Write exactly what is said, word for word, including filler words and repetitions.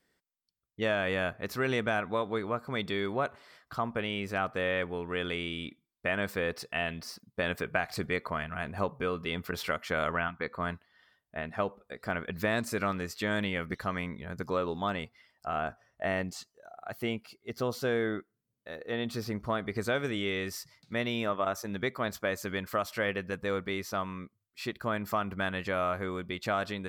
Yeah, yeah. It's really about what we what can we do? What companies out there will really benefit and benefit back to Bitcoin, right? And help build the infrastructure around Bitcoin and help kind of advance it on this journey of becoming, you know, the global money. Uh, and I think it's also an interesting point because over the years, many of us in the Bitcoin space have been frustrated that there would be some shitcoin fund manager who would be charging the